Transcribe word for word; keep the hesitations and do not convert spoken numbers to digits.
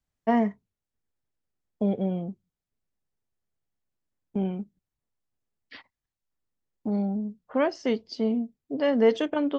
네. 응, 응, 응, 응. 그럴 수 있지. 근데 내 주변도